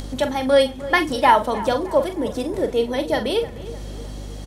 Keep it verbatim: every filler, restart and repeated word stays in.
hai nghìn không trăm hai mươi, Ban chỉ đạo phòng chống Covid mười chín Thừa Thiên Huế cho biết,